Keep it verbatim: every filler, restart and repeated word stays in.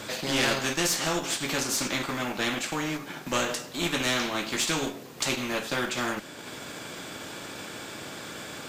Yeah, this helps because it's some incremental damage for you, but even then, like, you're still taking that third turn.